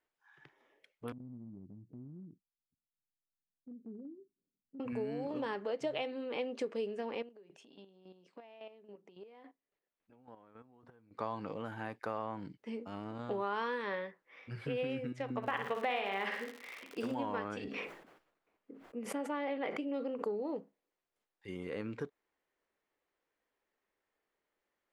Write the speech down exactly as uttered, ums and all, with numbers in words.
Vâng, về đăng ký. Đăng ký. Con Ừ, cú ừ, mà bữa trước em em chụp hình xong em gửi chị khoe một tí á. đúng rồi, mới mua thêm một con nữa là hai con. Thế, À. ủa à? Thế cho có bạn có bè à? Ý Đúng nhưng mà rồi. chị sao sao em lại thích nuôi con cú? Thì em thích